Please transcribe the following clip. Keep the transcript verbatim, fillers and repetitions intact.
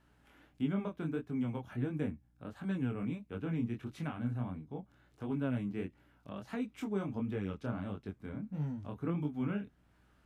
이명박 전 대통령과 관련된 사면 여론이 여전히 이제 좋지는 않은 상황이고, 더군다나 이제 사익 추구형 범죄였잖아요. 어쨌든 음. 어, 그런 부분을